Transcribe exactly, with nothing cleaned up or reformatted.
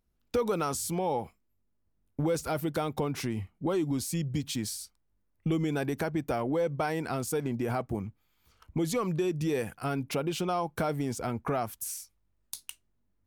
Togo na small West African country where you go see beaches. Lomé na the capital where buying and selling dey happen. Museum dey there and traditional carvings and crafts.